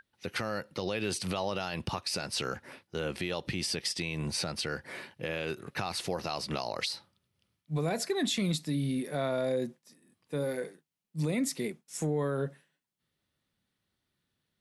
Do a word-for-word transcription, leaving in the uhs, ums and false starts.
the current, the latest Velodyne puck sensor, the V L P sixteen sensor, it costs four thousand dollars. Well, that's going to change the uh, the landscape for